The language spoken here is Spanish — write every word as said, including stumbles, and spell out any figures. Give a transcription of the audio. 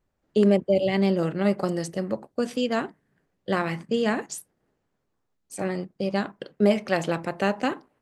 y meterla en el horno. Y cuando esté un poco cocida, la vacías, o sea, entera, mezclas la patata